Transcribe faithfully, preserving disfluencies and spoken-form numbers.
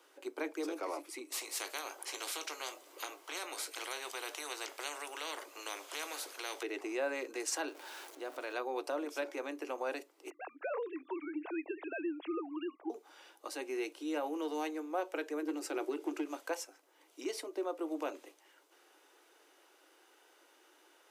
que prácticamente si, si, se acaba. Si nosotros no ampliamos el radio operativo del plano regulador, no ampliamos la operatividad de, de sal ya para el agua potable, exacto, prácticamente lo vamos a ver estancado de información internacional en su labor. O sea que de aquí a uno o dos años más prácticamente no se van a poder construir más casas. Y ese es un tema preocupante.